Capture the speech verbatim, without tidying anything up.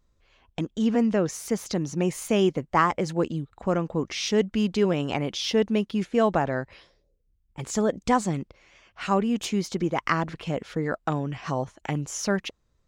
And even though systems may say that that is what you quote unquote should be doing and it should make you feel better, and still it doesn't, how do you choose to be the advocate for your own health and search